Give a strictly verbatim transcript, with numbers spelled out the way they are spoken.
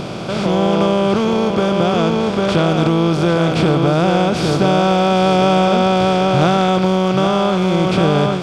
اونو رو به من چند روزه که بستم، همونایی که